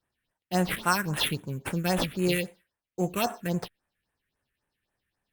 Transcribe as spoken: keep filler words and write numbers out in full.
äh, Fragen schicken. Zum Beispiel, oh Gott, mein